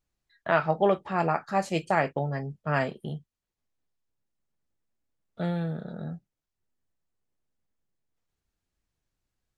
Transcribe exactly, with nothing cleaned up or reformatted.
อ่าเขาก็ลดภาระค่าใช้จ่ายตรงนั้นไปอืม